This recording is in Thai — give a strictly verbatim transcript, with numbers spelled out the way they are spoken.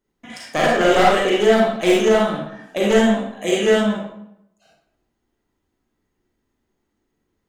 แต่ถ้าเราย้อนไอ้เรื่องไอ้เรื่องไอ้เรื่องไอ้เรื่อง